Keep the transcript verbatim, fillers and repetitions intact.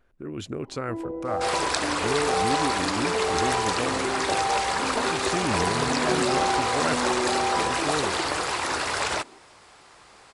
There was no time for thought. Bill immediately reached for his revolver. I hadn't seen him when he had lost his rifle.